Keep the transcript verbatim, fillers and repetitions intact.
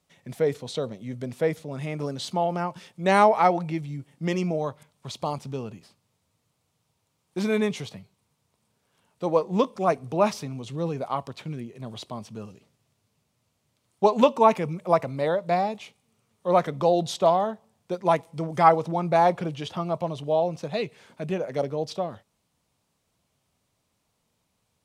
and faithful servant. You've been faithful in handling a small amount. Now I will give you many more responsibilities. Isn't it interesting that what looked like blessing was really the opportunity and a responsibility? What looked like a, like a merit badge or like a gold star that like the guy with one bag could have just hung up on his wall and said, hey, I did it, I got a gold star.